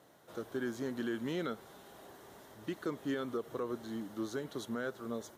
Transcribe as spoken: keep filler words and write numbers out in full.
A Terezinha Guilhermina, bicampeã da prova de duzentos metros nas